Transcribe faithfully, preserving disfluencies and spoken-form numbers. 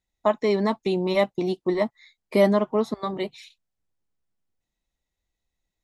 parte de una primera película, que no recuerdo su nombre.